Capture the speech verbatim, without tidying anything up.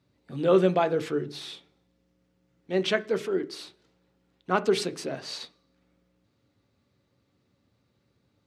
You'll know them by their fruits. Man, check their fruits, not their success.